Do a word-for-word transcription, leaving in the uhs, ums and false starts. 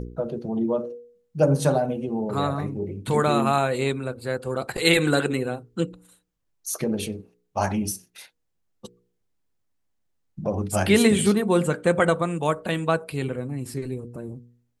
ताकि थोड़ी बहुत गन चलाने की वो हो जाए भाई हाँ पूरी, थोड़ा, क्योंकि हाँ एम लग जाए, थोड़ा एम लग नहीं रहा। स्किल इशू भारी, बहुत भारी स्किल स्किल इशू इशू। नहीं बोल सकते, बट अपन बहुत टाइम बाद खेल रहे हैं ना, इसीलिए होता है।